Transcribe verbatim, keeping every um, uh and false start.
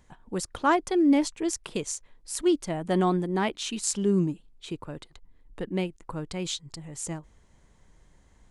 "Was Clytemnestra's kiss sweeter than on the night she slew me," she quoted, but made the quotation to herself.